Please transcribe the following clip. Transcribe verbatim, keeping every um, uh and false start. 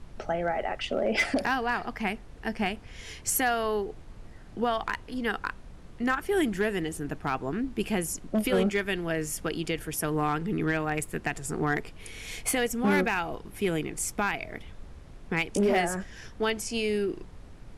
playwright, actually. Oh, wow. Okay. Okay. So, well, I, you know, not feeling driven isn't the problem, because mm-hmm. feeling driven was what you did for so long, and you realized that that doesn't work. So it's more mm-hmm. about feeling inspired, right? Because yeah. once you